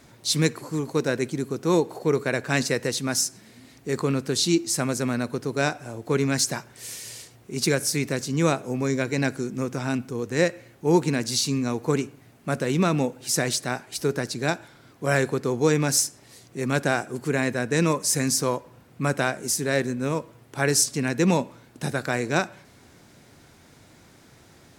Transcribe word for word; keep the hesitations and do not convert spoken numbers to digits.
締めくくることができることを心から感謝いたします。この年、さまざまなことが起こりました。いちがつついたちには思いがけなく能登半島で大きな地震が起こり、また今も被災した人たちがおられることを覚えます。またウクライナでの戦争、またイスラエルのパレスチナでも戦いが